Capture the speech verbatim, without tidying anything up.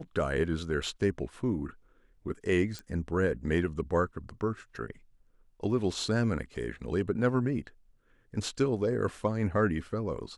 diet is their staple food, with eggs and bread made of the bark of the birch tree. A little salmon occasionally, but never meat. And still they are fine, hardy fellows.